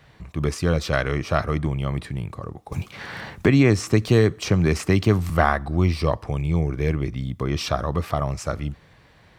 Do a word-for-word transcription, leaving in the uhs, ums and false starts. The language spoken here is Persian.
تو بسیار از شهرهای شهرهای دنیا میتونی این کارو بکنی. بری یه استیک چه می‌دونم استیک وگو ژاپنی اوردر بدی با یه شراب فرانسوی